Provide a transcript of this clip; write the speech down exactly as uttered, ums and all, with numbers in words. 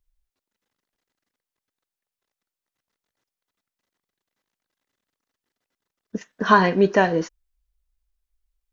はい、見たいです。